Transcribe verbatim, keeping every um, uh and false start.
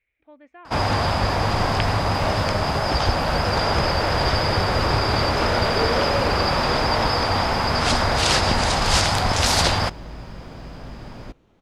pull this off.